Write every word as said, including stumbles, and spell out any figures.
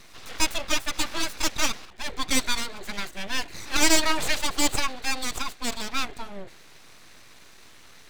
facem pasă pe fost tot, implicat de rău, înțeles de mine, eu am reușit să facem, doamna, ce-și Parlamentul